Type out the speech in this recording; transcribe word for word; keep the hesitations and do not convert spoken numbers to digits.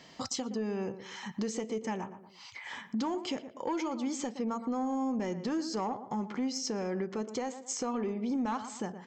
sortir de, de cet état-là. Donc aujourd'hui, ça fait maintenant bah, deux ans. En plus, euh, le podcast sort le huit mars.